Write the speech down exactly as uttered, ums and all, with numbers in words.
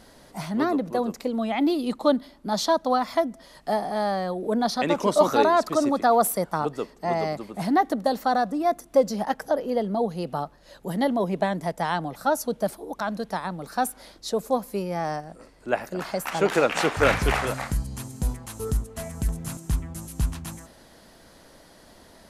هنا نبداو نتكلموا يعني يكون نشاط واحد والنشاطات يعني الاخرى تكون متوسطه. بالضبط. بالضبط. بالضبط. هنا تبدا الفرضيه تتجه اكثر الى الموهبه، وهنا الموهبه عندها تعامل خاص والتفوق عنده تعامل خاص. شوفوه في في الحصه. شكرا شكرا شكرا.